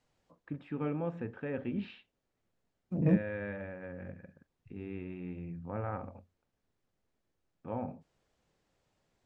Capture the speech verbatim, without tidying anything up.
Culturellement, c'est très riche. Mhm. Euh, et voilà. Bon,